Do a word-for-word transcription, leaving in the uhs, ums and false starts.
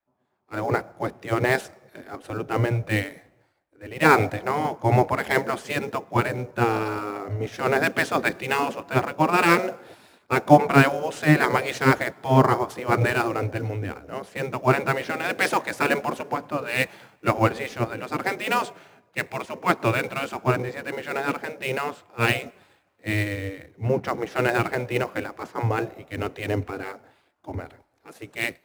algunas cuestiones eh, absolutamente delirantes, ¿no? Como por ejemplo ciento cuarenta millones de pesos destinados, ustedes recordarán, a compra de bubucelas, maquillajes, porras y banderas durante el Mundial, ¿no? ciento cuarenta millones de pesos que salen por supuesto de los bolsillos de los argentinos, que por supuesto dentro de esos cuarenta y siete millones de argentinos hay eh, muchos millones de argentinos que la pasan mal y que no tienen para comer. Así que